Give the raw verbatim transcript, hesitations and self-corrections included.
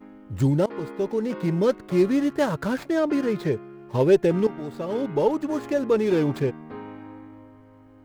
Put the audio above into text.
જૂના પુસ્તકોની કિંમત કેવી રીતે આકાશને આંબી રહી છે! હવે તેમનું પોસાવું બહુ જ મુશ્કેલ બની રહ્યું છે.